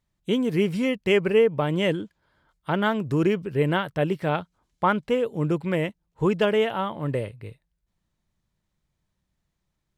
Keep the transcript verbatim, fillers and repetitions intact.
ᱤᱧ ᱨᱤᱵᱷᱤᱭ' ᱴᱮᱵ ᱨᱮ ᱵᱟᱧᱮᱞ ᱟᱱᱟᱜ ᱫᱩᱨᱤᱵ ᱨᱮᱱᱟᱜ ᱛᱟᱹᱞᱤᱠᱟ ᱯᱟᱱᱛᱮ ᱩᱰᱩᱠ ᱢᱮ, ᱦᱩᱭ ᱫᱟᱲᱮᱭᱟᱜᱼᱟ ᱚᱸᱰᱮ ᱜᱮ ᱾